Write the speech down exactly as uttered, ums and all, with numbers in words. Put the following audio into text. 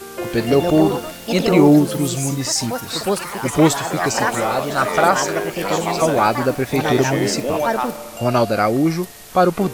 Pedro Leopoldo, entre outros municípios. O posto fica situado na praça ao lado da Prefeitura Municipal. Ronaldo Araújo, para o Poder.